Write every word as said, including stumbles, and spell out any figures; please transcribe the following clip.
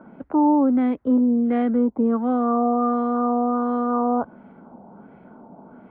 يخطون إلا ابتغاء